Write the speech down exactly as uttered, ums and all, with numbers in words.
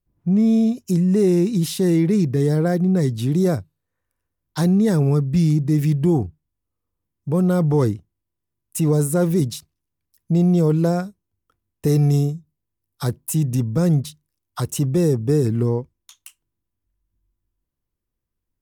Ní ilé-iṣẹ́ eré ìdárayá ní Nàìjíríà, a ní àwọn bíi Davido, Burna Boy, Tiwa Savage, Niniola, Teni àti D'banj àti bẹ́ẹ̀ bẹ́ẹ̀ lọ.